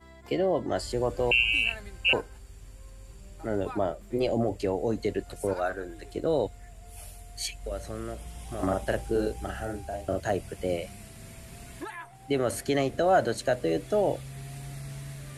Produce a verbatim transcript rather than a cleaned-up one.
けど、まあ仕事を、なんだ、まあ、に重きを置いてるところがあるんだけど、シコはそんな、まあ、全く、まあ、反対のタイプで、でも好きな人はどっちかというと、